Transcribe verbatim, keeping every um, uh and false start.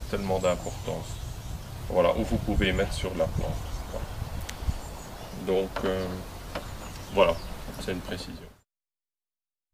tellement d'importance. Voilà, où vous pouvez mettre sur la plante. Voilà. Donc, euh, voilà, c'est une précision.